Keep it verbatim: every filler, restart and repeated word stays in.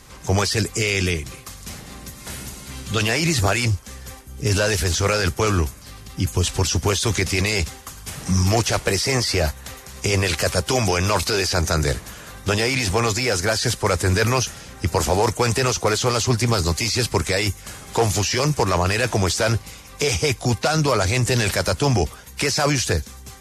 como es el E L N. Doña Iris Marín es la defensora del pueblo y pues por supuesto que tiene mucha presencia en el Catatumbo, en norte de Santander. Doña Iris, buenos días, gracias por atendernos y por favor cuéntenos cuáles son las últimas noticias porque hay confusión por la manera como están ejecutando a la gente en el Catatumbo. ¿Qué sabe usted?